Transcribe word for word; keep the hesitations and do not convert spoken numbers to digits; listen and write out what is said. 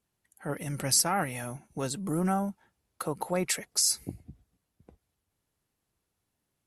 Her impresario was Bruno Coquatrix.